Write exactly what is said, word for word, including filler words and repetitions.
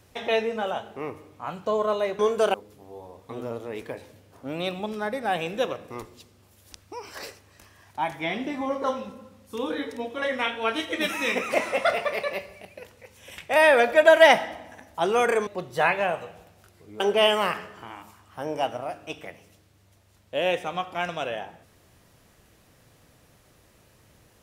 ತಿನ್ನಲ್ಲ ಅಂಥವ್ರಲ್ಲ ಮುಂದರ ಈ ಕಡೆ ನೀನು ಮುಂದೆ ನಡಿ ನಾ ಹಿಂದೆ ಬರ್ ಆ ಗಂಟಿಗೆ ಉಳ್ಕ ಸೂರ್ಯ ಮುಕ್ಕಳಿಗೆ ನಾಲ್ಕು ಒದಕಿದ್ದೀನಿ ಏ ವೆಂಕಟವ್ರೆ ಅಲ್ಲಿ ನೋಡ್ರಿ ಜಾಗ ಅದು ಹಂಗೇನ ಹಾಂ ಹಂಗಾದ್ರ ಈ ಕಡೆ ಏ ಸಮ ಕಾಣ್ ಮರೆಯ